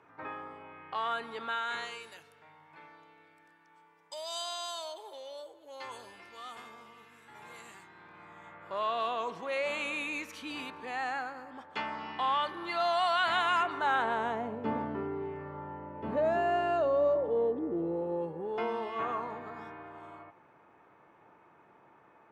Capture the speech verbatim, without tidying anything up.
on your mind. Oh, oh, oh, yeah. Always keep him on your mind. Oh, oh, oh.